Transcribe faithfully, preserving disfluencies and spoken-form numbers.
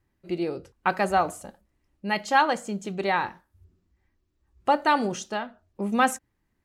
период оказался начало сентября, потому что в Москве